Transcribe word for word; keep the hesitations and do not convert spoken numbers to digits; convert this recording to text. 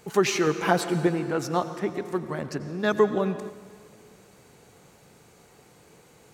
For sure, Pastor Benny does not take it for granted. Never one